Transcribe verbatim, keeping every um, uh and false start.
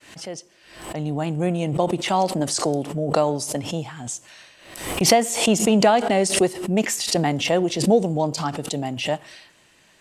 Only Wayne Rooney and Bobby Charlton have scored more goals than he has. He says he's been diagnosed with mixed dementia, which is more than one type of dementia,